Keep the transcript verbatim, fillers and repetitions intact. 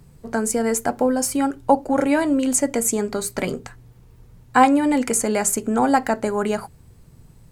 La importancia de esta población ocurrió en mil setecientos treinta, año en el que se le asignó la categoría